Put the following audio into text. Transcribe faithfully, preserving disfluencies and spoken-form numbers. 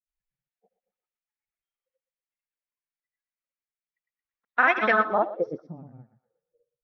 I don't want this horn.